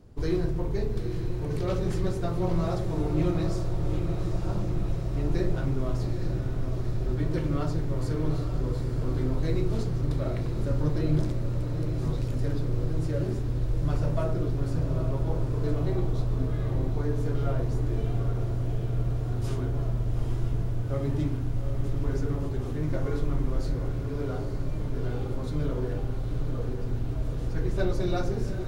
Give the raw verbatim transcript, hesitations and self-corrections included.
proteínas. ¿Por qué? Porque todas las enzimas están formadas por uniones entre aminoácidos. Los veinte aminoácidos conocemos los proteinogénicos, para esta proteína, los esenciales o los esenciales, más aparte los no proteinogénicos, como puede ser la este, la ornitina, puede ser una proteinogénica, pero es un aminoácido de la, de la formación de la urea. O sea, aquí están los enlaces.